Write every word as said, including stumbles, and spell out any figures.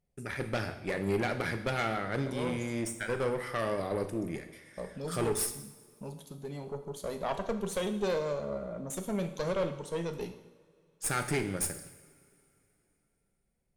بحبها يعني، لا بحبها، عندي خلاص. استعداد اروح على طول يعني. طب نظبط خلاص. نظبط الدنيا ونروح بورسعيد. اعتقد بورسعيد آه، مسافة من القاهرة لبورسعيد قد ايه؟ ساعتين مثلا.